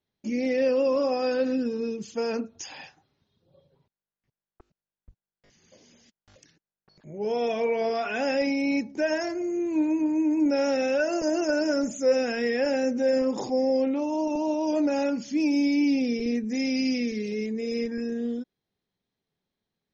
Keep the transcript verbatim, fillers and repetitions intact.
والفتح ورأيت الناس يدخلون في دين الله